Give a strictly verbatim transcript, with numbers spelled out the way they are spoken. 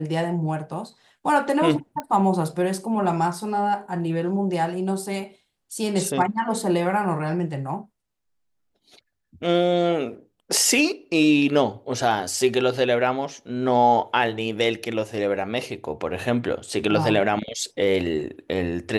Día de Muertos. Bueno, tenemos Mm, muchas famosas, pero es como la más sonada a nivel mundial y no sé si en sí. España lo celebran o realmente no. Mm, sí y no. O sea, sí que lo celebramos, no al nivel que lo celebra México, por ejemplo. Sí que lo Ajá. celebramos el, el